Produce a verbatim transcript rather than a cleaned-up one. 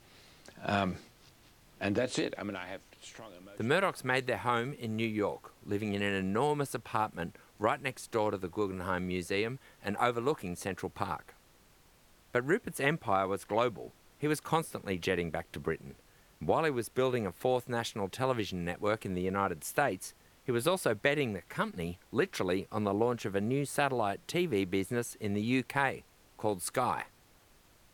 Um, and that's it. I mean, I have strong emotions. The Murdochs made their home in New York, living in an enormous apartment right next door to the Guggenheim Museum and overlooking Central Park. But Rupert's empire was global. He was constantly jetting back to Britain. While he was building a fourth national television network in the United States, he was also betting the company, literally, on the launch of a new satellite T V business in the U K called Sky.